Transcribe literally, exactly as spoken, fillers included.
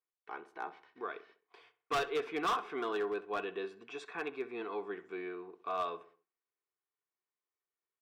fun stuff. Right. But if you're not familiar with what it is, just kind of give you an overview of